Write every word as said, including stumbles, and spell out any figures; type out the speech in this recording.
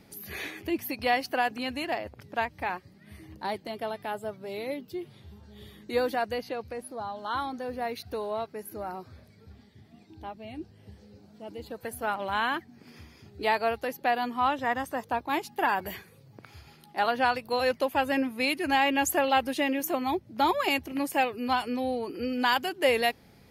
Tem que seguir a estradinha direto pra cá. Aí tem aquela casa verde. E eu já deixei o pessoal lá onde eu já estou, ó, pessoal. Tá vendo? Já deixei o pessoal lá. E agora eu tô esperando o Rogério acertar com a estrada. Ela já ligou, eu tô fazendo vídeo, né? Aí no celular do Genilson eu não, não entro no, celu, no, no nada dele. É